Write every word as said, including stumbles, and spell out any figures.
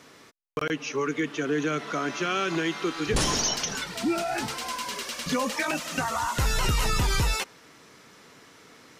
भाई छोड़ के चले जा कांचा, नहीं तो तुझे जोकर साला।